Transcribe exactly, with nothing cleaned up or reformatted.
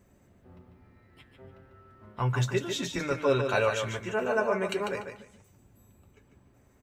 Aunque estoy resistiendo todo el calor, si me tiro a la lava me quemaré.